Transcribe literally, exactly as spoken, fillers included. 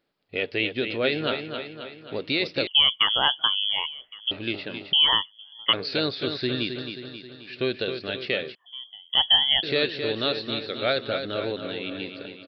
Это идет война. Вот есть такой увлечен консенсус элит. Что это означает? Означает, что у нас не какая-то однородная элита.